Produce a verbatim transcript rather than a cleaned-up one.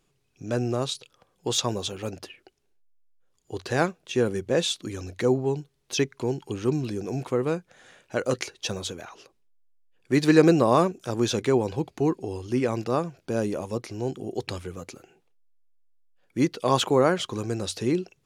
mennast og sanna seg rønter. Og det gjør vi best og gjennom gåen, tryggån og rumligen omkvarve, her øll kjenner seg vel. Vi vil minna at vi skal gåan hukkbord og lianda, bægi av vødlen og utanfor vødlen. Vi avskårar skulle minnas til